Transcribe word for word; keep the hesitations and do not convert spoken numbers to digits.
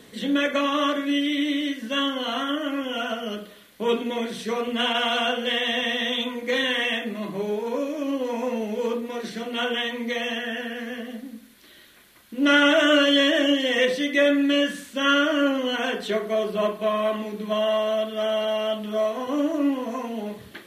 Smegarvizat od motionalengem od motionalengem na jesigem messa chokozapam udvarado